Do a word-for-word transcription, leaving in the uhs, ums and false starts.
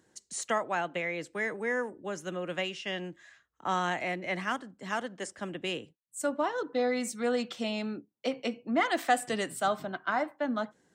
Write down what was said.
start Wild Berries? Where where was the motivation, uh, and and how did how did this come to be? So Wild Berries really came. It, it manifested itself, and I've been lucky